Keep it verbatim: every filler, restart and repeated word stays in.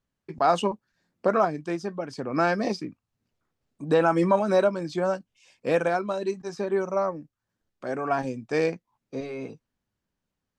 paso, pero la gente dice el Barcelona de Messi. De la misma manera mencionan el Real Madrid de Sergio Ramos, pero la gente eh,